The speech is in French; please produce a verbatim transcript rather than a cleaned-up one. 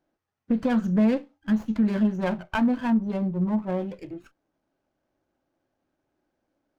Peters Bay, ainsi que les réserves amérindiennes de Morrell et de